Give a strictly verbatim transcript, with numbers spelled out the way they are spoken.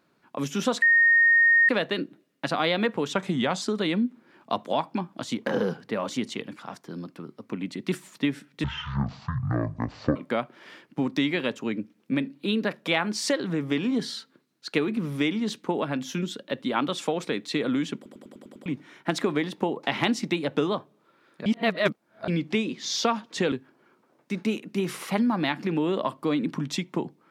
Og hvis du så skal være den, altså, og jeg er med på, så kan jeg sidde derhjemme og brokke mig og sige, øh, det er også irriterende kraftedeme, du ved, og politik. Det, det, det, det folk gør. Bodega-retorikken. Men en, der gerne selv vil vælges, skal jo ikke vælges på, at han synes, at de andres forslag til at løse problem. Han skal jo vælges på, at hans idé er bedre. I har en idé så til at... Det, det, det er fandme en mærkelig måde at gå ind i politik på.